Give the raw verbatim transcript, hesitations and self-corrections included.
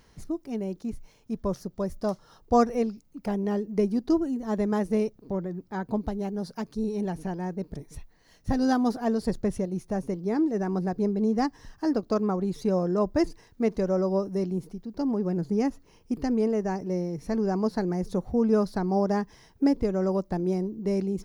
Facebook, en X, y por supuesto por el canal de YouTube, y además de por el, acompañarnos aquí en la sala de prensa. Saludamos a los especialistas del I A M. Le damos la bienvenida al doctor Mauricio López, meteorólogo del Instituto. Muy buenos días. Y también le, da, le saludamos al maestro Julio Zamora, meteorólogo también del Instituto.